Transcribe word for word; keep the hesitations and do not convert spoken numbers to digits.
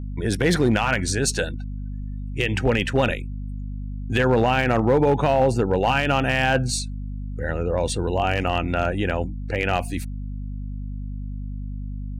is basically non-existent in twenty twenty. They're relying on robocalls. They're relying on ads. Apparently, they're also relying on, uh, you know, paying off the